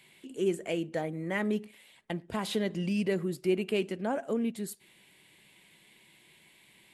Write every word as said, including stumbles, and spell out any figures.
He is a dynamic and passionate leader who's dedicated not only to